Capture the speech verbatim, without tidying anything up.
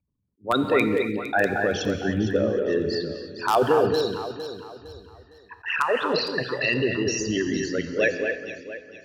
One thing I have a question for you though is how does how does at the end of this series, like what